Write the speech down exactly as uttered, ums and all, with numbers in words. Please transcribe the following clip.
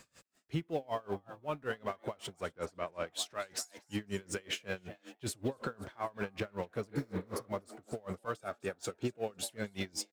people are wondering about questions like this, about like strikes, unionization, just worker empowerment in general. Because we talked about this before in the first half of the episode, people are just feeling these